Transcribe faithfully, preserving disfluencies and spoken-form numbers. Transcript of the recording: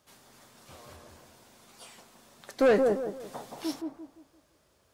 Кто это?